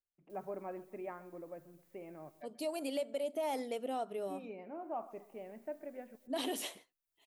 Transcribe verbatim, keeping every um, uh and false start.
la forma del triangolo poi sul seno. Oddio, quindi le bretelle proprio. Sì, non lo so perché, mi è sempre piaciuto. La rosa-